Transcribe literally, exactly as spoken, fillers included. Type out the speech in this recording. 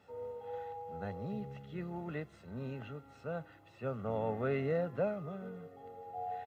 На нитке улиц нижутся все новые дома.